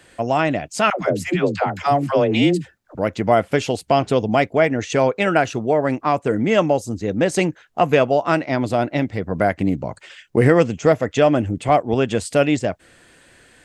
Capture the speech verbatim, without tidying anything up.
A line at sound web studios dot com for all needs. Brought to you by official sponsor of the Mike Wagner Show, international war-ring author Mia Molson's The Missing, available on Amazon and paperback and ebook. We're here with a terrific gentleman who taught religious studies at